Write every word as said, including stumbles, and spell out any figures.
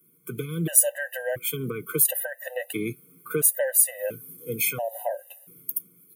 The band is under direction by Christopher Kanicki, Chris Garcia, and Sean Hart.